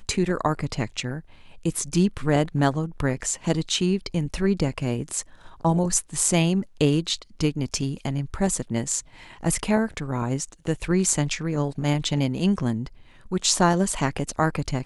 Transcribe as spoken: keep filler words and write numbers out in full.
Tudor architecture, its deep red mellowed bricks had achieved in three decades almost the same aged dignity and impressiveness as characterized the three-century-old mansion in England which Silas Hackett's architect